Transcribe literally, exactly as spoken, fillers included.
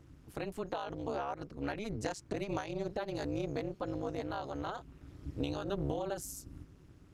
front food ஆடும்போது ஆடுறதுக்கு முன்னாடி ஜஸ்ட் வெரி மைன்யூட்டாக நீங்கள் நீ பெண்ட் பண்ணும்போது என்ன ஆகும்னா நீங்கள் வந்து போலஸ்